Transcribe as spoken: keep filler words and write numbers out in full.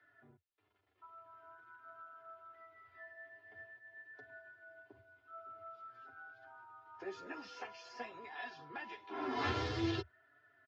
There's no such thing as magic.